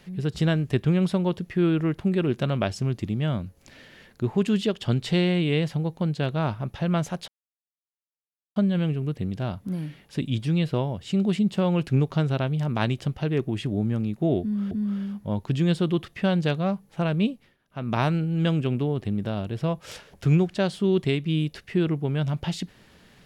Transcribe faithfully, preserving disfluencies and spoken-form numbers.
그래서 지난 대통령 선거 투표율을 통계로 일단은 말씀을 드리면 그 호주 지역 전체의 선거권자가 한 팔만 사천여 명 정도 됩니다. 네. 그래서 이 중에서 신고 신청을 등록한 사람이 한 만 이천팔백오십오 명이고 음. 어, 그 중에서도 투표한 자가 사람이 한 만 명 정도 됩니다. 그래서 등록자 수 대비 투표율을 보면 한 팔십